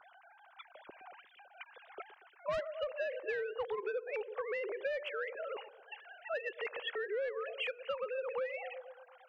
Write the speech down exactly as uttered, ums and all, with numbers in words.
I just take a screwdriver and chip some of that away.